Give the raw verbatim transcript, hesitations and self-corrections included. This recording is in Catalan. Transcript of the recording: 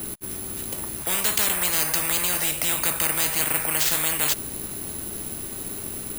Un determinat domini auditiu que permeti el reconeixement dels